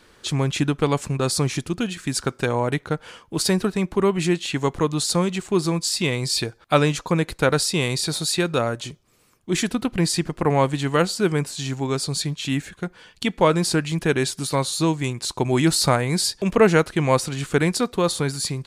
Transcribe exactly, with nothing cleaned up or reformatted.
Mantido pela Fundação Instituto de Física Teórica, o centro tem por objetivo a produção e difusão de ciência, além de conectar a ciência à sociedade. O Instituto, a princípio, promove diversos eventos de divulgação científica que podem ser de interesse dos nossos ouvintes, como o YouScience, um projeto que mostra diferentes atuações dos cientistas